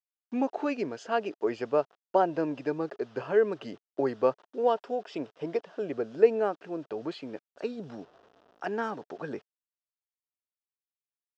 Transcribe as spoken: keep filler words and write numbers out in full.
ꯃꯈꯣꯏꯒꯤ ꯃꯁꯥꯒꯤ ꯑꯣꯏꯖꯕ ꯄꯥꯟꯗꯝꯒꯤꯗꯃꯛ ꯙꯔꯃꯒꯤ ꯑꯣꯏꯕ ꯋꯥꯊꯣꯛꯁꯤꯡ ꯍꯦꯟꯒꯠꯍꯜꯂꯤꯕ ꯂꯩꯉꯥꯛꯂꯣꯟ ꯇꯧꯕꯁꯤꯡꯅ ꯑꯩꯕꯨ ꯑꯅꯥꯕ ꯄꯣꯛꯍꯜꯂꯤ꯫